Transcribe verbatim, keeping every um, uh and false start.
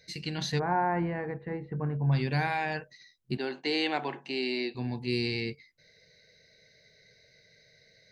dice que no se vaya, ¿cachai? Se pone como a llorar y todo el tema porque como que